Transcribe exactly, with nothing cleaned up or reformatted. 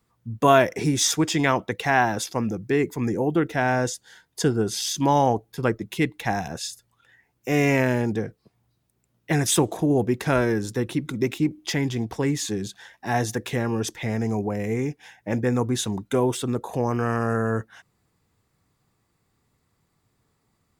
but he's switching out the cast from the big, from the older cast to the small, to like the kid cast. And and it's so cool because they keep they keep changing places as the camera's panning away, and then there'll be some ghosts in the corner.